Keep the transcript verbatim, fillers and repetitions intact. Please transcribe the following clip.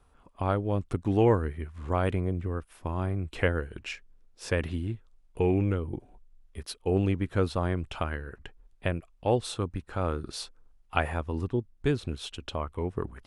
"I want the glory of riding in your fine carriage," said he. "Oh no, it's only because I am tired, and also because I have a little business to talk over with